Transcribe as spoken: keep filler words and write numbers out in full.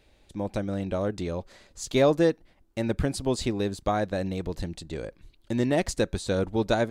multi-million dollar deal, scaled it, and the principles he lives by that enabled him to do it. In the next episode, we'll dive